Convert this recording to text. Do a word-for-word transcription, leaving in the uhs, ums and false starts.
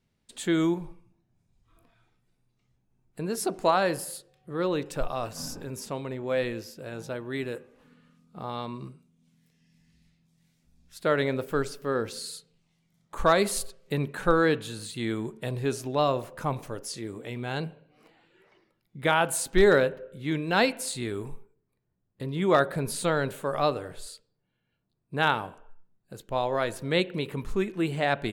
Two, and this applies really to us in so many ways as I read it. Um, starting in the first verse, Christ encourages you and his love comforts you. Amen? God's Spirit unites you and you are concerned for others. Now, as Paul writes, make me completely happy